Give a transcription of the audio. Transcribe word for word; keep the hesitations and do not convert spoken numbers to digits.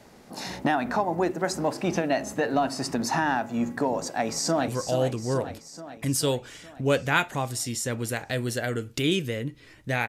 Now, in common with the rest of the mosquito nets that life systems have, you've got a sight over all the world. And so what that prophecy said was that it was out of David that